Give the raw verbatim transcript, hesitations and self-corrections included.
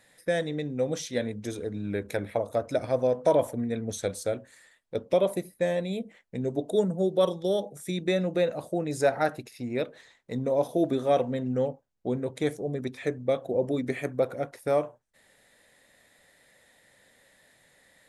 الثاني منه مش يعني الجزء ال- كالحلقات، لا هذا طرف من المسلسل. الطرف الثاني انه بكون هو برضه في بينه وبين اخوه نزاعات كثير، انه اخوه بغار منه، وانه كيف امي بتحبك وابوي بحبك اكثر.